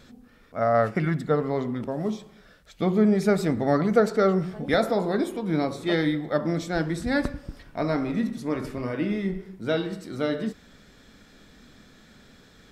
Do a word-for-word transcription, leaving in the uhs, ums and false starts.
А люди, которые должны были помочь, что-то не совсем помогли, так скажем. Я стал звонить в сто двенадцать. Я начинаю объяснять, а нам идите, посмотрите фонари, зайдите, зайдите.